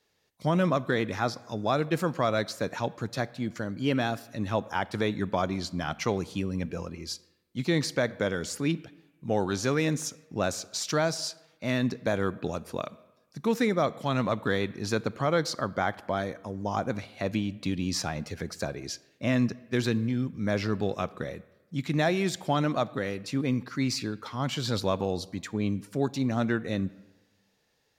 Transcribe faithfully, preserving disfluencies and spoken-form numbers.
Quantum Upgrade has a lot of different products that help protect you from E M F and help activate your body's natural healing abilities. You can expect better sleep, more resilience, less stress, and better blood flow. The cool thing about Quantum Upgrade is that the products are backed by a lot of heavy-duty scientific studies, and there's a new measurable upgrade. You can now use Quantum Upgrade to increase your consciousness levels between fourteen hundred and